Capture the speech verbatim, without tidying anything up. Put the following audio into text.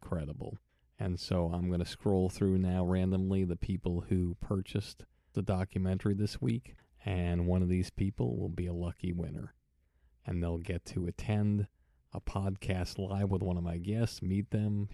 credible. And so I'm going to scroll through now randomly the people who purchased the documentary this week, and one of these people will be a lucky winner. And they'll get to attend a podcast live with one of my guests, meet them,